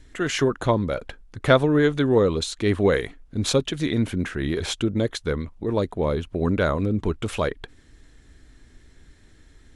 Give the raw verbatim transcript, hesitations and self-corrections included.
After a short combat, the cavalry of the royalists gave way, and such of the infantry as stood next them were likewise borne down and put to flight.